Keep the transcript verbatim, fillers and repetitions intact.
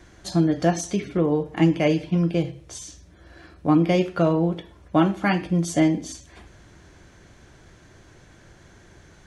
on the dusty floor and gave him gifts. One gave gold, one frankincense,